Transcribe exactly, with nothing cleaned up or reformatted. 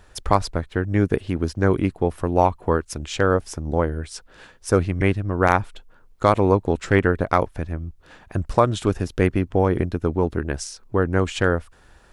Prospector knew that he was no equal for law courts and sheriffs and lawyers, so he made him a raft, got a local trader to outfit him, and plunged with his baby boy into the wilderness, where no sheriff